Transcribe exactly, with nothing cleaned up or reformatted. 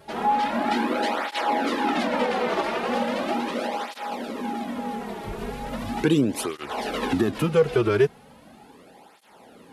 Prințul de Tudor Teodorescu.